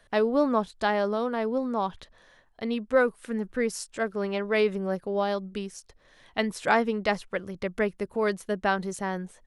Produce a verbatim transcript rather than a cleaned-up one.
I will not die alone, I will not. And he broke from the priest, struggling and raving like a wild beast, and striving desperately to break the cords that bound his hands.